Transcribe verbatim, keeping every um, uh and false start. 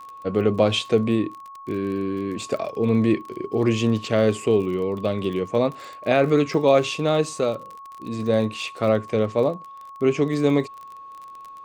Ya böyle başta bir e, işte onun bir orijin hikayesi oluyor. Oradan geliyor falan. Eğer böyle çok aşinaysa izleyen kişi karaktere falan böyle çok izlemek